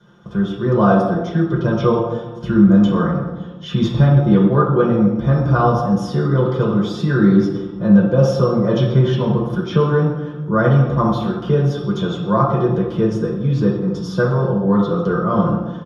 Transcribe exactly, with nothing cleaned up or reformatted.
Authors realize their true potential through mentoring. She's penned the award-winning Pen Pals and Serial Killer series and the best-selling educational book for children, Writing Prompts for Kids, which has rocketed the kids that use it into several awards of their own.